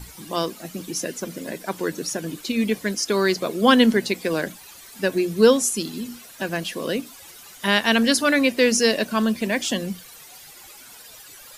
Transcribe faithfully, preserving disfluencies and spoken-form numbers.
well, I think you said something like upwards of seventy-two different stories, but one in particular that we will see eventually. Uh, and I'm just wondering if there's a, a common connection